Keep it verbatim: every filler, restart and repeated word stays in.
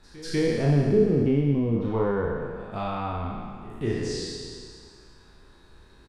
And the good in game mode where um, it's